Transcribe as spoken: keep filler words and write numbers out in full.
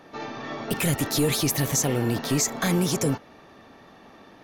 Η Κρατική Ορχήστρα Θεσσαλονίκης ανοίγει τον